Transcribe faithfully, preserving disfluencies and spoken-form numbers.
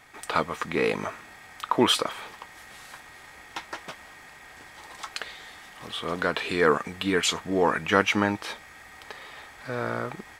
type of game. Cool stuff. Also I got here Gears of War Judgment. Uh,